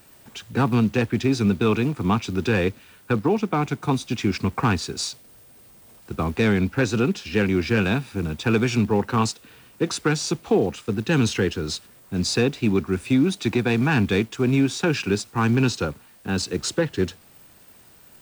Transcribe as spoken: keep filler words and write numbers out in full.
Government deputies in the building for much of the day have brought about a constitutional crisis. The Bulgarian president, Zheliu Zhelev, in a television broadcast, expressed support for the demonstrators and said he would refuse to give a mandate to a new socialist prime minister, as expected.